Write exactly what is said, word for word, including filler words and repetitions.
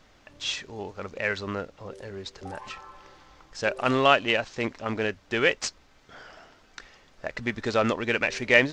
or kind of areas on the or areas to match. So unlikely I think I'm going to do it. That could be because I'm not really good at match three games.